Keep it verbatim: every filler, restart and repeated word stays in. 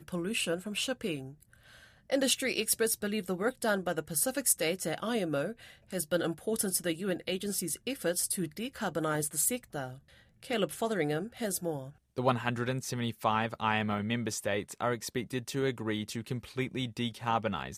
pollution from shipping. Industry experts believe the work done by the Pacific states at I M O has been important to the U N agency's efforts to decarbonise the sector. Caleb Fotheringham has more. The one hundred seventy-five I M O member states are expected to agree to completely decarbonise